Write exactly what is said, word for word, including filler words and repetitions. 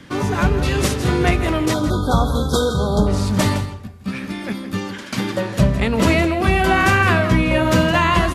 I'm just making them in the coffee tables. And when